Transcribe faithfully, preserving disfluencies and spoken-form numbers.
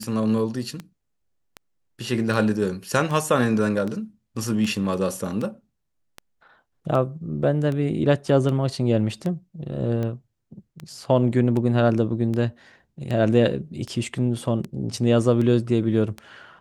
sınavın olduğu için bir şekilde hallediyorum. Sen hastaneye neden geldin? Nasıl bir işin vardı hastanede? Ya ben de bir ilaç yazdırmak için gelmiştim. Ee, son günü bugün herhalde bugün de herhalde iki üç gün son içinde yazabiliyoruz diye biliyorum.